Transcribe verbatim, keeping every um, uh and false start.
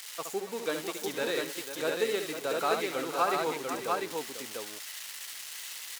ಹುಬ್ಬು ಗಂಟಿಕ್ಕಿದರೆ ಗದ್ದೆಯಲ್ಲಿದ್ದ ಕಾಗೆಗಳು ಹಾರಿ ಹೋಗುತ್ತಿದ್ದವು.